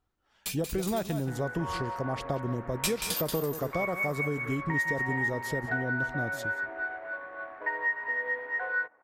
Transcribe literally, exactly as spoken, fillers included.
Я признателен за ту широкомасштабную поддержку, которую Катар оказывает деятельности Организации Объединенных Наций.